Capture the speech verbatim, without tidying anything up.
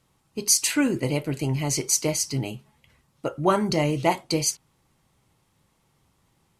It's true that everything has its destiny, but one day that destiny